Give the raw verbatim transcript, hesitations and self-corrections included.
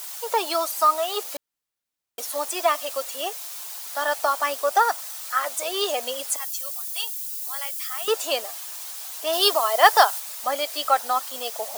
नि त यो सँगै सोचिराखेको थिए, तर तपाईको त आजै हेर्ने इच्छा थियो भन्ने मलाई थाहै थिएन। त्यही भएर त मैले टिकट नकिनेको हो।